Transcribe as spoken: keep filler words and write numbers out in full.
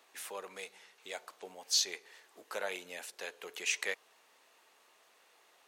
formy, jak pomoci Ukrajině v této těžké